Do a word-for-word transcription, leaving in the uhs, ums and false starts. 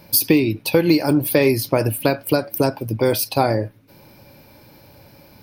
Speed, totally unfazed by the flap flap flap of the burst tire.